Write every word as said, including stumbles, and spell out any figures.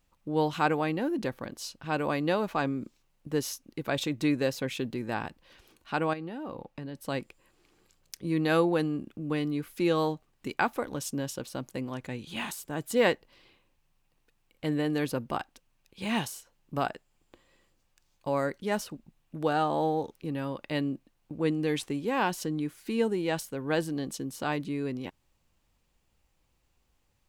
well, how do I know the difference? How do I know if I'm this, if I should do this or should do that? How do I know? And it's like, you know, when, when you feel the effortlessness of something like a, yes, that's it. And then there's a but. Yes, but. Or yes, well, you know, and when there's the yes and you feel the yes, the resonance inside you, and yeah,